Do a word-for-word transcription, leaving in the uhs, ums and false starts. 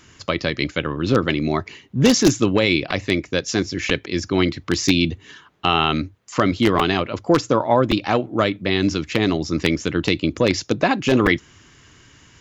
by typing Federal Reserve anymore. This is the way I think that censorship is going to proceed um, from here on out. Of course, there are the outright bans of channels and things that are taking place, but that generates